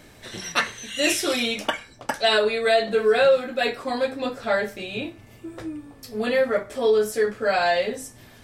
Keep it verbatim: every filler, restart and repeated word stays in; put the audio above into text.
This week, uh, we read The Road by Cormac McCarthy, winner of a Pulitzer Prize.